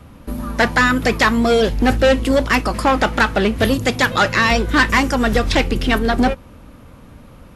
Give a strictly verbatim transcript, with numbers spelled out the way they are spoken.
แต่ตามแต่จำมือนับเป็นจูบไอ้ก็ข้อแต่ปรับปริปริแต่จับอ่อยไอ้หากไอ้ก็มายกใช้ปีกเขียบนับนับ